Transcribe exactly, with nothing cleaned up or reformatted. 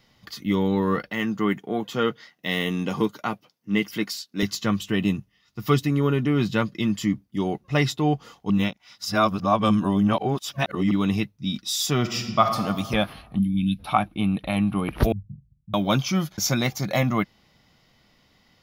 your Android Auto and hook up Netflix. Let's jump straight in. The first thing you want to do is jump into your Play Store or you want to hit the search button over here and you want to type in Android Auto. Now once you've selected Android,